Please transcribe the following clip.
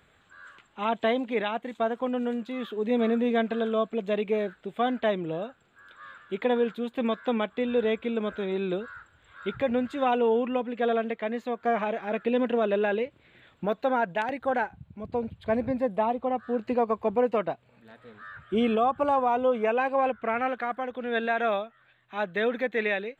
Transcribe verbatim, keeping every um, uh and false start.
ఆ టైంకి రాత్రి పదకొండు నుంచి ఉదయం ఎనిమిది గంటల లోపల జరిగే తుఫాన్ టైంలో ఇక్కడ వీళ్ళు చూస్తే మొత్తం మట్టిల్లు రేకిళ్ళు మొత్తం ఇల్లు. ఇక్కడ నుంచి వాళ్ళు ఊరు లోపలికి వెళ్ళాలంటే కనీసం ఒక అర కిలోమీటర్ వాళ్ళు వెళ్ళాలి. మొత్తం ఆ దారి కూడా మొత్తం కనిపించే దారి కూడా పూర్తిగా ఒక కొబ్బరి తోట. ఈ లోపల వాళ్ళు ఎలాగ వాళ్ళ ప్రాణాలు కాపాడుకుని వెళ్ళారో ఆ దేవుడికే తెలియాలి.